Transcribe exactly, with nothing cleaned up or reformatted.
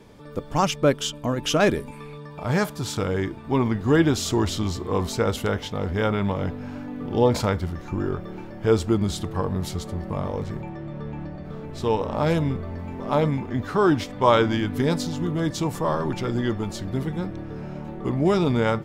The prospects are exciting. I have to say, one of the greatest sources of satisfaction I've had in my long scientific career has been this Department of Systems Biology. So I'm, I'm encouraged by the advances we've made so far, which I think have been significant. But more than that,